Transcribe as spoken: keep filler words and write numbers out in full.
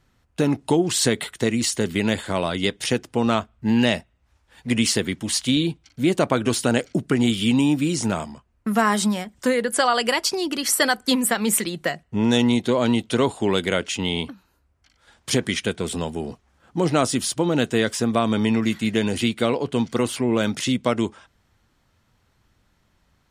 Ten kousek, který jste vynechala, je předpona ne. Když se vypustí, věta pak dostane úplně jiný význam. Vážně, to je docela legrační, když se nad tím zamyslíte. Není to ani trochu legrační. Přepište to znovu. Možná si vzpomenete, jak jsem vám minulý týden říkal o tom proslulém případu